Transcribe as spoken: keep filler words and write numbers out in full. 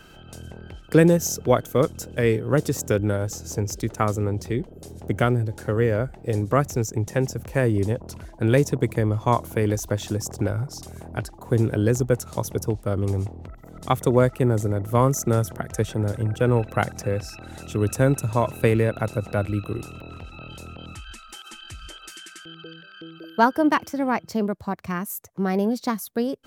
Glynis Whitefoot, a registered nurse since two thousand two, began her career in Brighton's intensive care unit and later became a heart failure specialist nurse at Queen Elizabeth Hospital, Birmingham. After working as an advanced nurse practitioner in general practice, she returned to heart failure at the Dudley Group. Welcome back to the Right Chamber podcast. My name is Jaspreet,